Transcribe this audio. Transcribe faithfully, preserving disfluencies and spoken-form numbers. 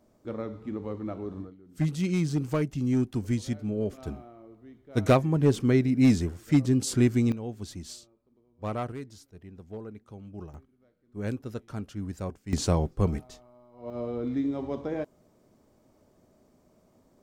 Fiji is inviting you to visit more often. The government has made it easy for Fijians living in overseas, but are registered in the Volanikomabula, to enter the country without visa or permit.